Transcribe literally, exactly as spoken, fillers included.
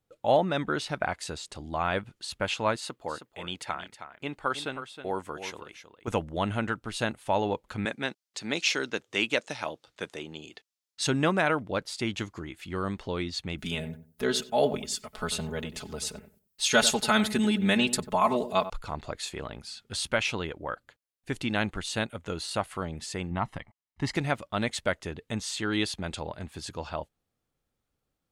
All members have access to live, specialized support, support anytime, anytime, in person, in person or, virtually, or virtually, with a one hundred percent follow-up commitment to make sure that they get the help that they need. So no matter what stage of grief your employees may be in, there's always a person ready to listen. Stressful times can lead many to bottle up complex feelings, especially at work. fifty-nine percent of those suffering say nothing. This can have unexpected and serious mental and physical health